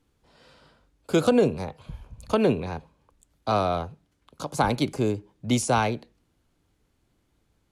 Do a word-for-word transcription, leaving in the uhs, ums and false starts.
คือข้อหนึ่งฮะข้อหนึ่งนะครับเอ่อภาษาอังกฤษคือ decide